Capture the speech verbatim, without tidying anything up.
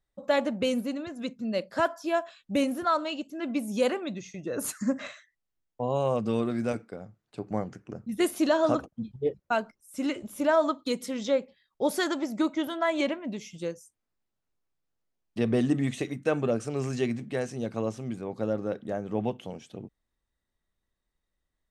helikopterde benzinimiz bittiğinde, Katya benzin almaya gittiğinde biz yere mi düşeceğiz? Aa doğru, bir dakika. Çok mantıklı. Bize silah alıp Kat bak sil- silah alıp getirecek. O sırada biz gökyüzünden yere mi düşeceğiz? ya belli bir yükseklikten bıraksın, hızlıca gidip gelsin, yakalasın bizi. O kadar da yani, robot sonuçta bu.